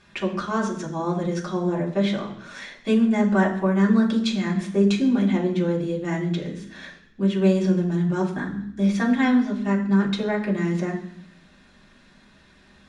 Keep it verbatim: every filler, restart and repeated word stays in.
causes of all that is called artificial, thinking that but for an unlucky chance, they too might have enjoyed the advantages which raise other men above them. They sometimes affect not to recognize that